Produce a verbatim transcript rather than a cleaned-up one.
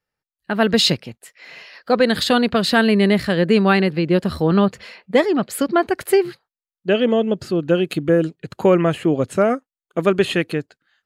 אבל בשקט. קובי נחשוני, פרשן לענייני חרדים, וויינט וידיעות אחרונות. דרי מבסוט מהתקציב? דרי מאוד מבסוט. דרי קיבל את כל מה שהוא רצה, אבל בשקט.